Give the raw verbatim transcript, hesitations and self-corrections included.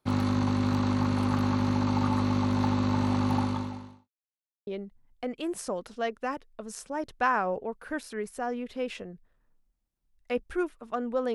An insult like that of a slight bow or cursory salutation. A proof of unwillingness